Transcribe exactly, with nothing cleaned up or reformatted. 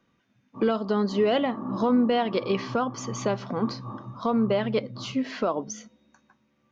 Lors d'un duel, Romberg et Forbes s'affrontent, Romberg tue Forbes.